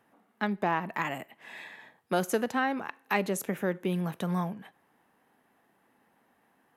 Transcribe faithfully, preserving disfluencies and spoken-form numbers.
I'm bad at it. Most of the time, I just preferred being left alone.